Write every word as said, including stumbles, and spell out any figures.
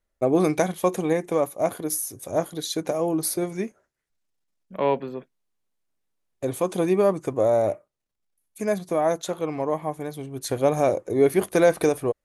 لا بص، انت عارف الفترة اللي هي بتبقى في اخر الس... في اخر الشتاء اول الصيف دي. اه بالظبط. الفترة دي بقى بتبقى في ناس بتبقى عايزة تشغل المروحة، وفي ناس مش بتشغلها، بيبقى في اختلاف كده في الوقت.